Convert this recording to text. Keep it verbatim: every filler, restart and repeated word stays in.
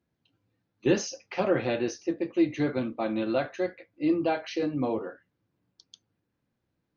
This cutter head is typically driven by an electric induction motor.